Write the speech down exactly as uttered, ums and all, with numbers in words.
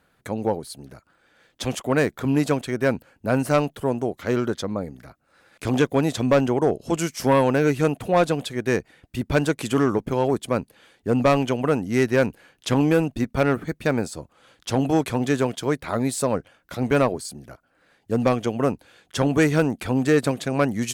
경고하고 있습니다. 정치권의 금리 정책에 대한 난상 토론도 가열될 전망입니다. 경제권이 전반적으로 호주 중앙은행의 현 통화 정책에 대해 비판적 기조를 높여가고 있지만 연방정부는 이에 대한 정면 비판을 회피하면서 정부 경제정책의 당위성을 강변하고 있습니다. 연방정부는 정부의 현 경제정책만 유지